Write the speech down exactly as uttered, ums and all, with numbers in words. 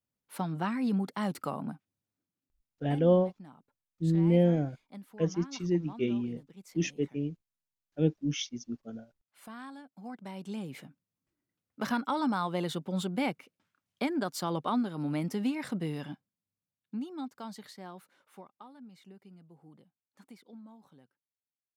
van waar je moet uitkomen. بلا نه پس یه چیز دیگه ایه گوش بدین همه گوش تیز میکنن Falen hoort bij het leven. We gaan allemaal wel eens op onze bek. En dat zal op andere momenten weer gebeuren. Niemand kan zichzelf voor alle mislukkingen behoeden. Dat is onmogelijk.